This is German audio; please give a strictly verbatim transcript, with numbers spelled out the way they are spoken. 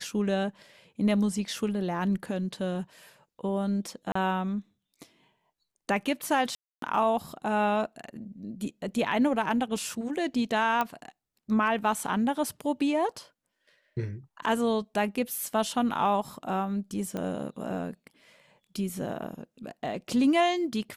Schule, in der Musikschule lernen könnte. Und ähm, da gibt es halt auch äh, die, die eine oder andere Schule, die da mal was anderes probiert. Mhm. Also da gibt es zwar schon auch ähm, diese, äh, diese äh, Klingeln, die